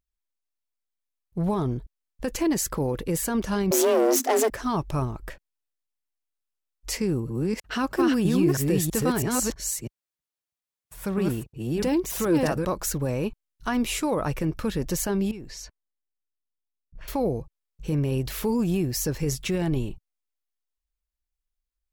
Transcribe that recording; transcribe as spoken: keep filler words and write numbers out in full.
one. The tennis court is sometimes used as a car park. two. How can we use this device? three. Don't throw that box away. I'm sure I can put it to some use. four. He made full use of his journey.